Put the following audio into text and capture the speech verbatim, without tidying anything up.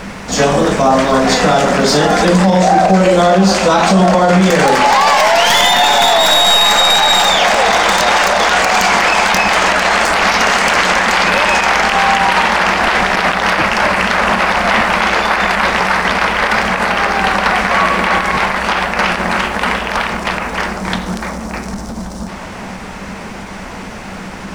Gentlemen, the bottom line is proud to present Impulse recording artist Gato Barbieri.